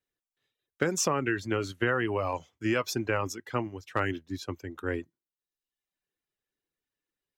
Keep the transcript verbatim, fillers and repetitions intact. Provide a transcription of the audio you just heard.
Ben Saunders knows very well the ups and downs that come with trying to do something great.